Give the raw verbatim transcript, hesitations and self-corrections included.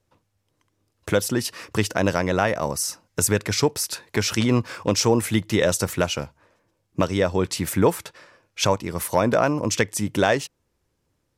Plötzlich bricht eine Rangelei aus. Es wird geschubst, geschrien und schon fliegt die erste Flasche. Maria holt tief Luft, schaut ihre Freunde an und steckt sie gleich